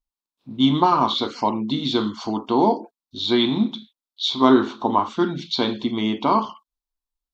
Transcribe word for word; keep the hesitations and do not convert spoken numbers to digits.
Die Maße von diesem Foto sind zwölf Komma fünf Zentimeter,